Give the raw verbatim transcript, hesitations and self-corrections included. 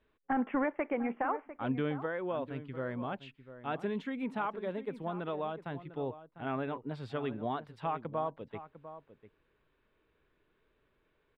I'm terrific. And yourself? I'm doing very well. Thank you very much. Uh, it's an intriguing topic. I think it's one that a lot of times people, I don't know, they don't necessarily want to talk about, but they